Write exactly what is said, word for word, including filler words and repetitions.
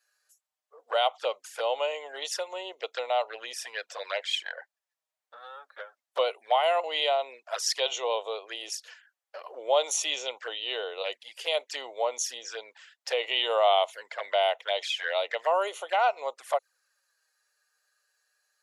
wrapped up filming recently, but they're not releasing it till next year. Uh, okay. But why aren't we on a schedule of at least one season per year? Like, you can't do one season, take a year off, and come back next year. Like, I've already forgotten what the fuck